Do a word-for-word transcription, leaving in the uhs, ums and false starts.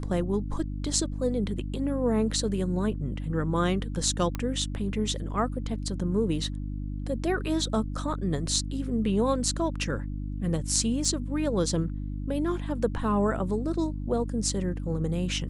play will put discipline into the inner ranks of the enlightened and remind the sculptors, painters, and architects of the movies that there is a continence even beyond sculpture, and that seas of realism may not have the power of a little well-considered elimination.